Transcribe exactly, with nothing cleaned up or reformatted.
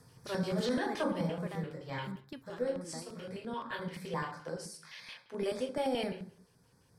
Προτιμότερο φυτό, παιδιά. Το οποίο είναι στο πρωτείνω ανεφυλάκτως, που λέγεται